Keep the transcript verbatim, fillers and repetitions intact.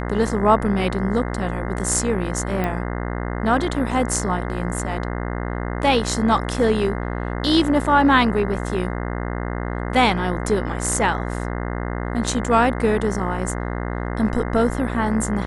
The little robber maiden looked at her with a serious air, nodded her head slightly and said, "They shall not kill you, even if I am angry with you. Then I will do it myself." And she dried Gerda's eyes and put both her hands in the